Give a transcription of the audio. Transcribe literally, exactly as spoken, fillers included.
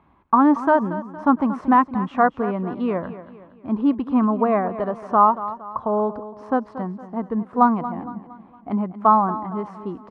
On a sudden, something smacked him sharply in the ear, and he became aware that a soft, cold substance had been flung at him and had fallen at his feet.